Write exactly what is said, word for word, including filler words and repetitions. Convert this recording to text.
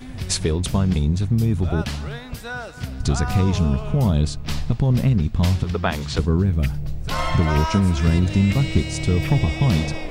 is filled by means of movable, as occasion requires, upon any part of the banks of a river. The water is raised in buckets to a proper height